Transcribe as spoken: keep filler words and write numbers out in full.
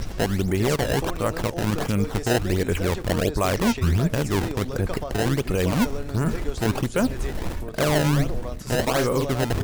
om de beheerder opdracht gaat om een vervolgbeheerders wil gaan opleiden. Mm-hmm. He, door het bron te trainen. Mm-hmm. Principe. Um, waarbij we ook bijvoorbeeld